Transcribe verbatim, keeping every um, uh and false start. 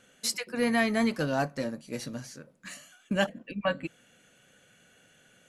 してくれない何かがあったような気がします。なんうまくい